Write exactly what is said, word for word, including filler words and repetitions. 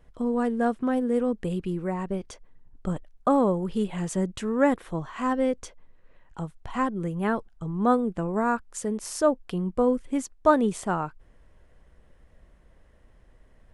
Oh, I love my little baby rabbit, but oh, he has a dreadful habit of paddling out among the rocks and soaking both his bunny socks.